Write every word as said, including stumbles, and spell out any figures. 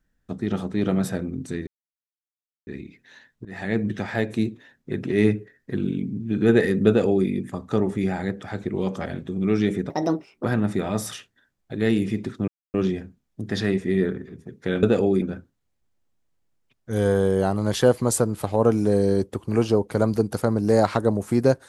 خطيرة خطيرة، مثلا زي زي زي حاجات بتحاكي الايه ال- بدأت بدأوا يفكروا فيها حاجات تحاكي الواقع. يعني التكنولوجيا في تقدم، واحنا في عصر جاي فيه التكنولوجيا. انت شايف ايه في الكلام بدأوا ايه ده؟ آه، يعني انا شايف مثلا في حوار ال- التكنولوجيا والكلام ده، انت فاهم اللي هي حاجه مفيده.